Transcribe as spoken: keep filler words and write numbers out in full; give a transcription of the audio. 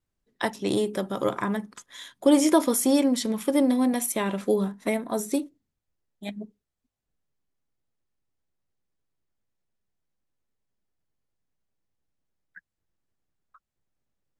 اكل ايه؟ طب هقول- عملت كل دي تفاصيل مش المفروض ان هو الناس يعرفوها، فاهم قصدي؟ يعني